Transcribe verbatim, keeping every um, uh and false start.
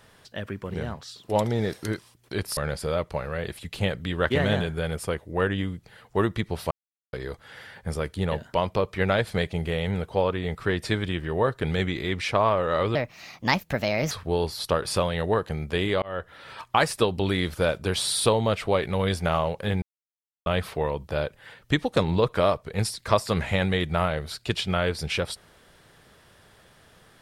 everybody yeah. else. Well, I mean, it, it, it's awareness at that point, right? If you can't be recommended, yeah, yeah. then it's like, where do you, where do people find you? And it's like, you know, yeah. bump up your knife making game, the quality and creativity of your work, and maybe Abe Shaw or other knife purveyors will start selling your work. And they are, I still believe that there's so much white noise now in the knife world that people can look up inst- custom handmade knives, kitchen knives, and chef's